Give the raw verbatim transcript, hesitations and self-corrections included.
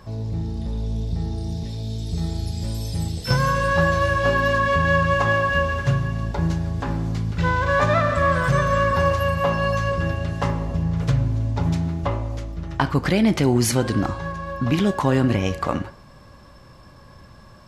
Ako krenete uzvodno, bilo kojom rekom,